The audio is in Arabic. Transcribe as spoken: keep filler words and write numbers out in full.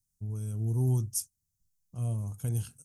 وورود. اه كان يخ...